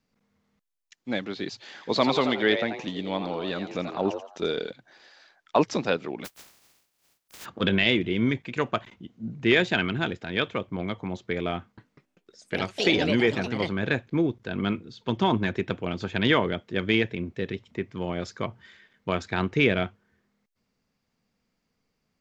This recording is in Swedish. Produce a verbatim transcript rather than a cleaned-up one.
Nej, precis. Och samma sak med Great Unclean och egentligen allt, allt sånt här är roligt. Och den är ju, det är mycket kroppar. Det jag känner med den här listan, jag tror att många kommer att spela spela fel. Nu vet jag inte vad som är rätt mot den, men spontant när jag tittar på den så känner jag att jag vet inte riktigt vad jag ska, vad jag ska hantera.